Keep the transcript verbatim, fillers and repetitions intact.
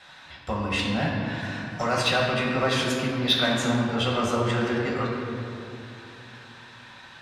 pomyślne. Oraz chciałem podziękować wszystkim mieszkańcom Gorzowa za udział wielkiego